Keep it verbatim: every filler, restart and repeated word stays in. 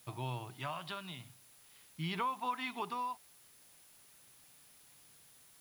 그리고 여전히 잃어버리고도